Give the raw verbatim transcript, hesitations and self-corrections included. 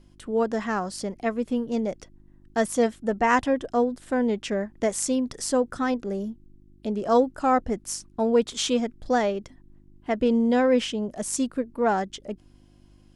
toward the house and everything in it, as if the battered old furniture that seemed so kindly, and the old carpets on which she had played, had been nourishing a secret grudge